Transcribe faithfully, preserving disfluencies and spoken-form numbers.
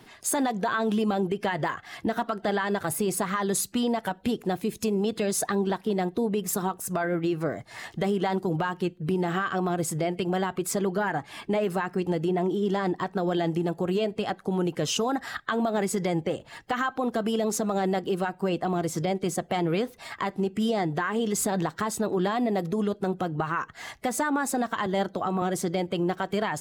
Sa nagdaang limang dekada, nakapagtala na kasi sa halos pinaka-peak na fifteen meters ang laki ng tubig sa Hawkesbury River. Dahilan kung bakit binaha ang mga residenteng malapit sa lugar, na-evacuate na din ang ilan at nawalan din ng kuryente at komunikasyon ang mga residente. Kahapon kabilang sa mga nag-evacuate ang mga residente sa Penrith at Nepean dahil sa lakas ng ulan na nagdulot ng pagbaha. Kasama sa naka-alerto ang mga residenteng nakatira